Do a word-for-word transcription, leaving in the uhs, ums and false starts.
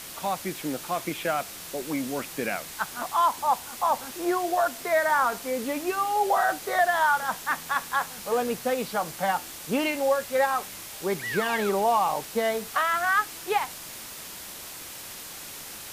coffees from the coffee shop, but we worked it out. Oh, oh, you worked it out, did you? You worked it out. Well, let me tell you something, pal. You didn't work it out with Johnny Law, okay? Uh-huh, yes.